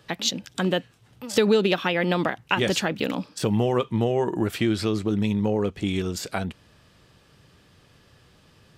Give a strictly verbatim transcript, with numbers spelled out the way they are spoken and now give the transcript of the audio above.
action, and that there will be a higher number at yes. the tribunal. So more more refusals will mean more appeals, and